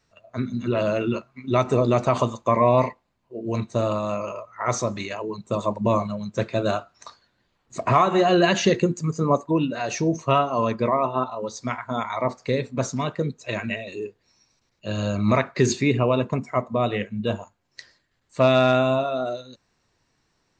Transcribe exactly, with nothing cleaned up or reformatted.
لا, لا, لا تاخذ قرار وانت عصبي او انت غضبان او انت كذا. هذه الاشياء كنت مثل ما تقول اشوفها او اقراها او اسمعها، عرفت كيف؟ بس ما كنت يعني مركز فيها ولا كنت حاط بالي عندها. ف